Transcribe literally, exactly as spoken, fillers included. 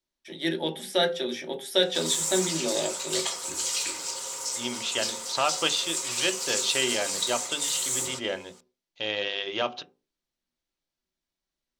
otuz saat çalışıyor. otuz saat çalışırsan bin dolar haftada. İyiymiş yani. Saat başı ücret de şey yani yaptığın iş gibi değil yani. Ee, yaptı